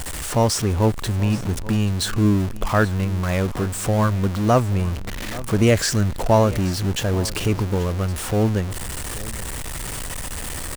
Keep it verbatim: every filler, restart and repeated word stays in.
falsely hoped to meet with beings who, pardoning my outward form, would love me for the excellent qualities which I was capable of unfolding.